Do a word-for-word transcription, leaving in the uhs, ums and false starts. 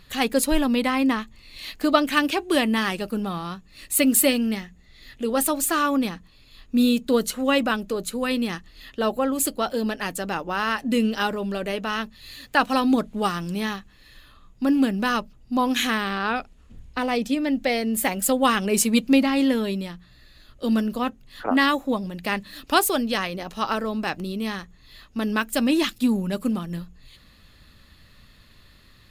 ใครก็ช่วยเราไม่ได้นะคือบางครั้งแค่เบื่อหน่ายกับคุณหมอเซ็งๆเนี่ยหรือว่าเศร้าๆเนี่ยมีตัวช่วยบางตัวช่วยเนี่ยเราก็รู้สึกว่าเออมันอาจจะแบบว่าดึงอารมณ์เราได้บ้างแต่พอเราหมดหวังเนี่ยมันเหมือนแบบมองหาอะไรที่มันเป็นแสงสว่างในชีวิตไม่ได้เลยเนี่ยเออมันก็น่าห่วงเหมือนกันเพราะส่วนใหญ่เนี่ยพออารมณ์แบบนี้เนี่ยมันมักจะไม่อยากอยู่นะคุณหมอเนอะ